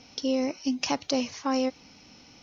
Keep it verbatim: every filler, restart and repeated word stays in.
gear and kept a fire.